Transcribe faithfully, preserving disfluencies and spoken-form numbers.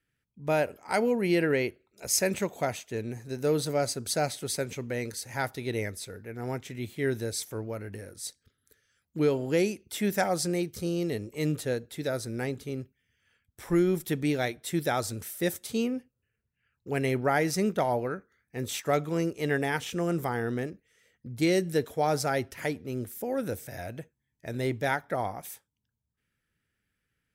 But I will reiterate a central question that those of us obsessed with central banks have to get answered, and I want you to hear this for what it is. Will late two thousand eighteen and into two thousand nineteen prove to be like two thousand fifteen, when a rising dollar and struggling international environment did the quasi-tightening for the Fed and they backed off?